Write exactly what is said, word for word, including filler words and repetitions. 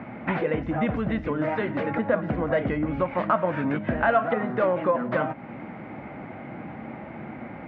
puis qu'elle a été déposée sur le seuil de cet établissement d'accueil aux enfants abandonnés alors qu'elle était encore qu'un